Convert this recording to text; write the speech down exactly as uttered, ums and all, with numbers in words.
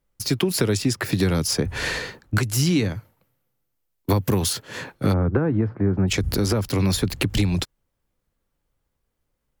Конституции Российской Федерации. Где вопрос, да, если, значит, завтра у нас все-таки примут